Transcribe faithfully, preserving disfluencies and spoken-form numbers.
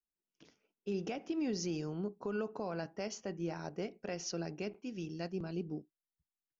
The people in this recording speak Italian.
Il Getty Museum collocò la testa di Ade presso la Getty Villa di Malibù.